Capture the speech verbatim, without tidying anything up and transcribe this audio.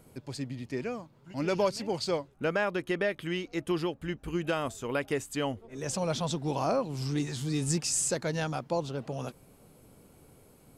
cette possibilité-là. On l'a bâti pour ça. Le maire de Québec, lui, est toujours plus prudent sur la question. Laissons la chance aux coureurs. Je vous ai, je vous ai dit que si ça cognait à ma porte, je répondrais.